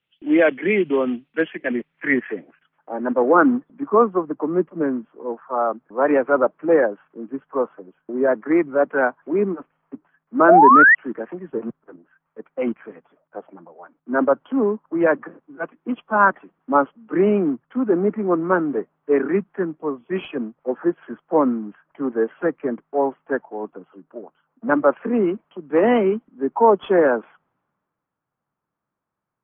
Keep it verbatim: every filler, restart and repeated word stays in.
We agreed on basically three things. Uh, number one, because of the commitments of uh, various other players in this process, we agreed that uh, we must Monday next week, I think it's the eleventh, at eight thirty. That's number one. Number two, we agreed that each party must bring to the meeting on Monday a written position of its response to the second all stakeholders report. Number three, today, the co-chairs